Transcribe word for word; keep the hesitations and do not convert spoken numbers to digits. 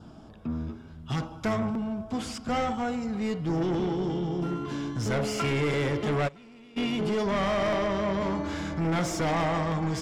А там пускай ведут за все твои дела на самый